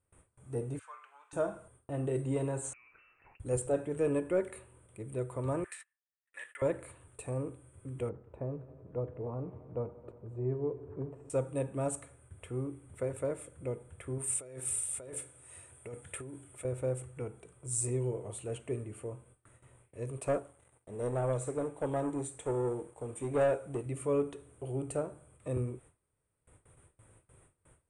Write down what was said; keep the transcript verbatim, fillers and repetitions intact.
the default router and the D N S. Let's start with the network. Give the command network ten dot ten dot one dot zero with subnet mask two fifty-five dot two fifty-five dot two fifty-five dot zero or slash twenty-four. Enter. And then our second command is to configure the default router, and